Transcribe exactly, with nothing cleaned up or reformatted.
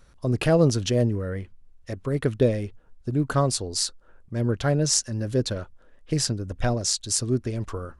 On the calends of January, at break of day, the new consuls, Mamertinus and Navita, hastened to the palace to salute the emperor.